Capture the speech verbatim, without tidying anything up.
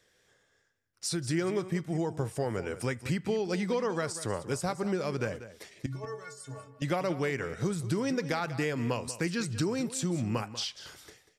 So dealing with people who are performative, like people, like you go to a restaurant, this happened to me the other day. You go to a restaurant, you got a waiter who's doing the goddamn most. They just doing too much.